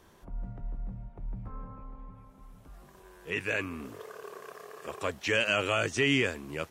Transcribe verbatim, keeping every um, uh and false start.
إذن فقد جاء غازيا